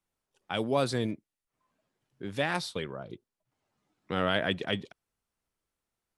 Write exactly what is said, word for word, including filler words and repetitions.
I wasn't vastly right. All right. I, I,